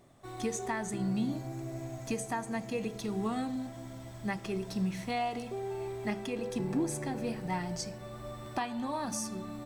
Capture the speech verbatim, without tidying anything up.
que estás em mim, que estás naquele que eu amo, naquele que me fere, naquele que busca a verdade. Pai nosso,